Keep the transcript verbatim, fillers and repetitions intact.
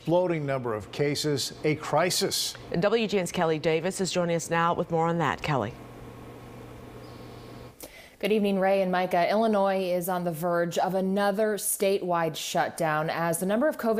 Exploding number of cases, a crisis. W G N's Kelly Davis is joining us now with more on that. Kelly. Good evening, Ray and Micah. Illinois is on the verge of another statewide shutdown as the number of COVID